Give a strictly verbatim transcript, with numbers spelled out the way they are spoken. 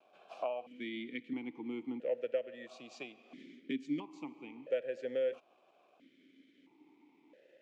of the ecumenical movement of the W C C. It's not something that has emerged